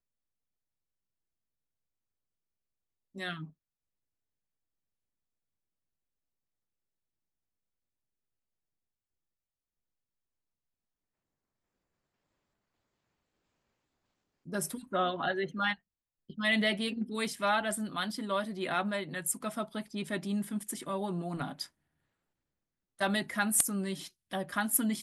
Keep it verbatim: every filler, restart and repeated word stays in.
Ja. Das tut's auch. Also ich meine, ich meine, in der Gegend, wo ich war, da sind manche Leute, die arbeiten in der Zuckerfabrik, die verdienen fünfzig Euro im Monat. Damit kannst du nicht, da kannst du nicht